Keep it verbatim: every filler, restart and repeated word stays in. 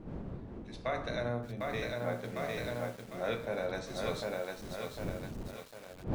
Despite the error, despite the error, despite the error, no paralysis was